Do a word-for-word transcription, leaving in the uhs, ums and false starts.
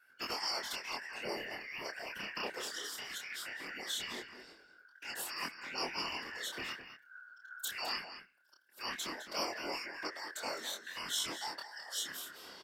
Infinite